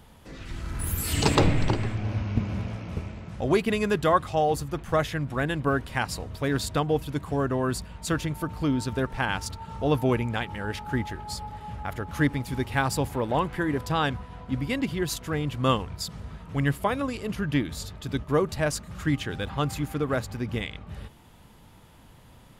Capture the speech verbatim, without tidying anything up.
Awakening in the dark halls of the Prussian Brennenburg Castle, players stumble through the corridors, searching for clues of their past, while avoiding nightmarish creatures. After creeping through the castle for a long period of time, you begin to hear strange moans. When you're finally introduced to the grotesque creature that hunts you for the rest of the game,